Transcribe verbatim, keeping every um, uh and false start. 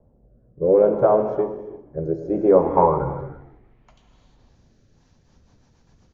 Moreland Township, and the City of Holland.